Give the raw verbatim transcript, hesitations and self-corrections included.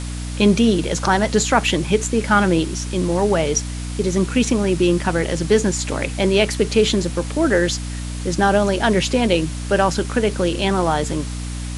Indeed, as climate disruption hits the economies in more ways, it is increasingly being covered as a business story, and the expectations of reporters is not only understanding, but also critically analyzing